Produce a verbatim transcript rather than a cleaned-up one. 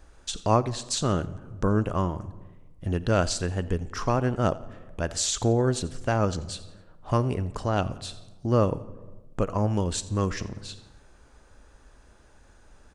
August sun burned on, and the dust that had been trodden up by the scores of thousands hung in clouds, low but almost motionless.